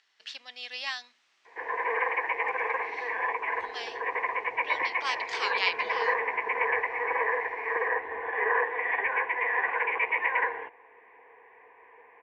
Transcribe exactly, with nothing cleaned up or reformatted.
พิมพ์วันนี้หรือยังทำไมเรื่องนั้นกลายเป็นข่าวใหญ่ไปแล้ว